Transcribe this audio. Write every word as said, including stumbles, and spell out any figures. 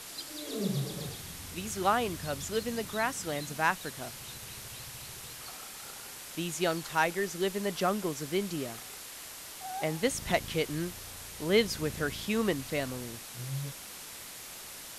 These lion cubs live in the grasslands of Africa. These young tigers live in the jungles of India. And this pet kitten lives with her human family.